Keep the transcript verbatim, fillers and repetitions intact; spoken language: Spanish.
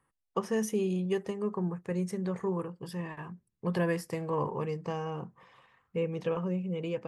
O sea, si yo tengo como experiencia en dos rubros, o sea, otra vez tengo orientada eh, mi trabajo de ingeniería